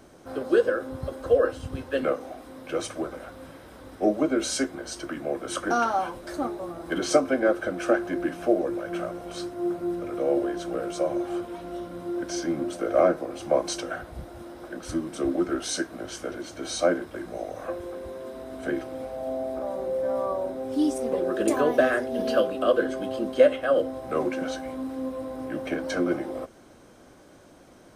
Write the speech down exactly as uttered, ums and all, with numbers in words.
The wither? Of course, we've been... No, just wither. Or wither sickness, to be more descriptive. Oh, come on. It is something I've contracted before in my travels, but it always wears off. It seems that Ivor's monster exudes a wither sickness that is decidedly more fatal. Oh, no. He's gonna But we're gonna go back and tell the others we can get help. No, Jesse. You can't tell anyone.